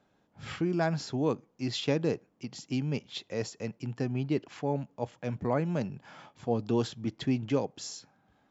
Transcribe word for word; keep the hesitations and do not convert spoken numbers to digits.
freelance work is shattered its image as an intermediate form of employment for those between jobs